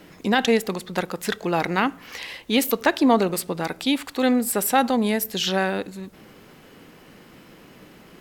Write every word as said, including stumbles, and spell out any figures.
Inaczej jest to gospodarka cyrkularna. Jest to taki model gospodarki, w którym zasadą jest, że